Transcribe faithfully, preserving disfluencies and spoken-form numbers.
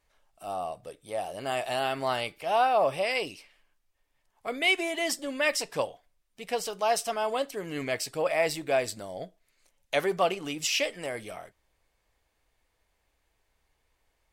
Uh, but yeah, then I and I'm like, oh hey, or maybe it is New Mexico, because the last time I went through New Mexico, as you guys know, everybody leaves shit in their yard.